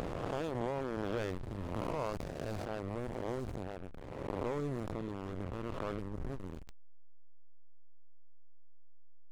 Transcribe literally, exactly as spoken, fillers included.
I am rolling away from the fog as I went always to have it, rolling and coming with a better part of the movie.